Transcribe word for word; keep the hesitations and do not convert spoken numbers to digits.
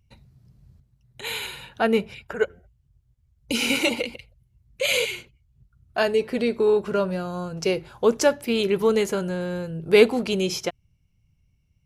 아니, 그러, 아니, 그리고 그러면 이제 어차피 일본에서는 외국인이시잖아요.